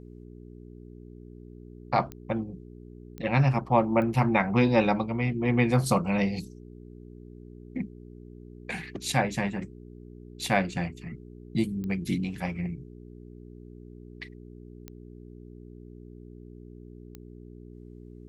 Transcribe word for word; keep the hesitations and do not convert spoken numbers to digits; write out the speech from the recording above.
ครับมันอย่างนั้นนะครับพอมันทำหนังเพื่อเงินแล้วมันก็ไม่ไม่ไม่ต้องสนอะไรใช่ใช่ใช่ใช่ใช่ใช่ยิ่งเมืองจีนยิ่งใครกัน